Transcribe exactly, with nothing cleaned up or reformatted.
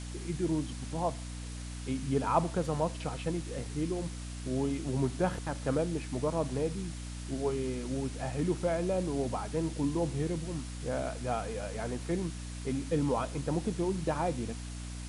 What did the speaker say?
قدروا يظبطوها يلعبوا كذا ماتش عشان يتأهلوا، ومنتخب كمان مش مجرد نادي، وتأهلوا فعلا، وبعدين كلهم هربهم. يا يا يعني الفيلم المع... انت ممكن تقول ده عادي،